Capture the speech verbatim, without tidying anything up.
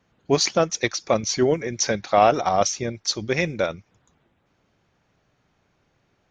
Russlands Expansion in Zentralasien zu behindern.